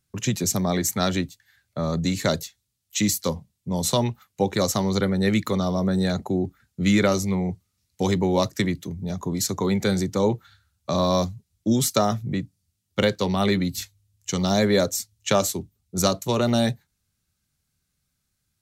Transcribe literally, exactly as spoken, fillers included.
určite sa mali snažiť uh, dýchať čisto nosom, pokiaľ samozrejme nevykonávame nejakú výraznú pohybovú aktivitu, nejakou vysokou intenzitou. Uh, ústa by preto mali byť čo najviac času zatvorené.